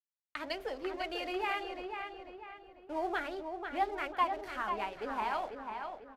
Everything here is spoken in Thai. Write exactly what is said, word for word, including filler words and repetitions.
อ่านหนังสือพิมพ์มาดีหรือยังรู้ไหมเรื่องนั้นกลายเป็นข่าวใหญ่ไปแล้ว